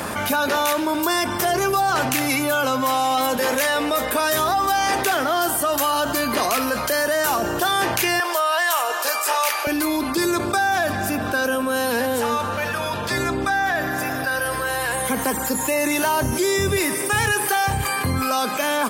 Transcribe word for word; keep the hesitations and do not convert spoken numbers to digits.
क्या काम मैं करवा दी अड़वाद रे मखाया वे घना स्वाद गाल तेरे हाथा के माया हाथ छाप लू दिल पे चितर में छाप लू दिल पे चितर में खटक तेरी लागी भी सर से लाके